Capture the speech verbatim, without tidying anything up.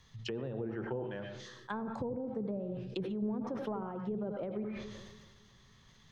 Jaylynn, what is your quote now? Um, quote of the day: if you want to fly, give up every...